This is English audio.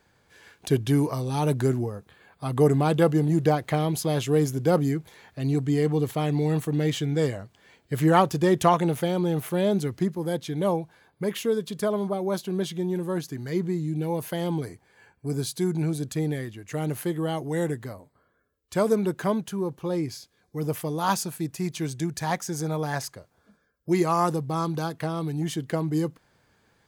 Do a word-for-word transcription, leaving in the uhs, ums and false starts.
to do a lot of good work. Uh, go to mywmu.com slash raise the W, and you'll be able to find more information there. If you're out today talking to family and friends or people that you know, make sure that you tell them about Western Michigan University. Maybe you know a family with a student who's a teenager trying to figure out where to go. Tell them to come to a place where the philosophy teachers do taxes in Alaska. We are the bomb dot com, and you should come be a